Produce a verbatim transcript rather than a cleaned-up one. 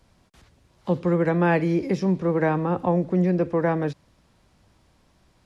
El programari és un programa o un conjunt de programes